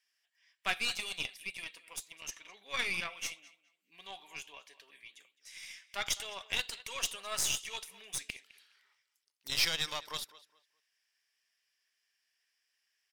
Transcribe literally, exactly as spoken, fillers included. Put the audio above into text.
По видео нет. Видео это просто немножко другое. Я очень многого жду от этого видео. Так что это то, что нас ждет в музыке. Еще один вопрос.